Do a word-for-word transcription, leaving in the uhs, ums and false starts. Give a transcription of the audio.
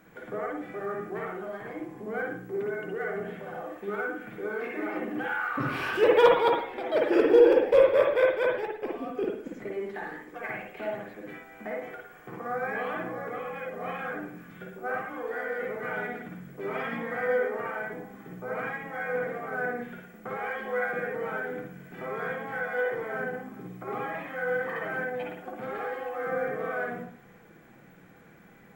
Same time. Right. Catch me. Run, run, run, run, run, run, run, run, run, run, run, run, run, run, run.